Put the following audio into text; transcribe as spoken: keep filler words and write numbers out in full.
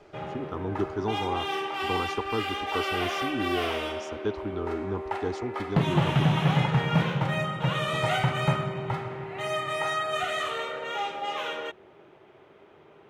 Un manque de présence dans la, dans la surface de toute façon aussi, et euh, ça peut être une, une implication qui vient de...